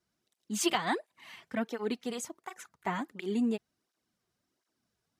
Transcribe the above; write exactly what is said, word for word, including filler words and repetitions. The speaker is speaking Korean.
이 시간 그렇게 우리끼리 속닥속닥 밀린 얘기